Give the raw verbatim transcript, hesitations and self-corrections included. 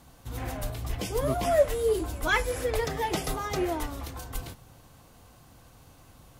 Look. Why does it look like fire?